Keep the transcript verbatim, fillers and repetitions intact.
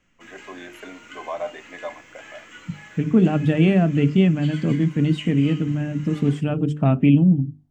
मुझे तो ये फिल्म दोबारा देखने का मन कर रहा है। बिल्कुल, आप जाइए, आप देखिए, मैंने तो अभी फिनिश करी है, तो मैं तो सोच रहा कुछ खा पी लूँ।